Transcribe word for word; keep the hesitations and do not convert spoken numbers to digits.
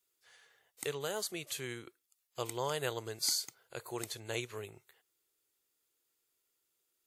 It allows me to align elements according to neighboring